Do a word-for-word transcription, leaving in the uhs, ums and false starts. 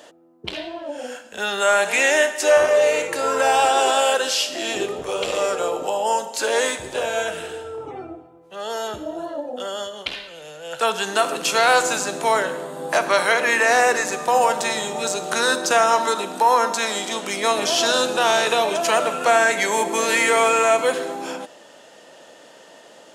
And I can take a lot of shit, but I won't take that. uh, uh. Don't you know the trust is important? Ever heard of that? Is it foreign to you? It's a good time, really boring to you. You be young and should night, always trying to find you a bully or a lover.